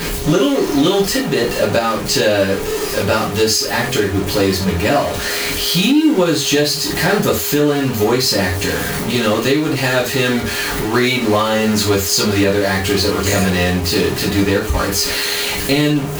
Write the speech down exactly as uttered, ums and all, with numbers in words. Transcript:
Little little tidbit about uh, about this actor who plays Miguel. He was just kind of a fill-in voice actor. You know, they would have him read lines with some of the other actors that were coming in to, to do their parts. And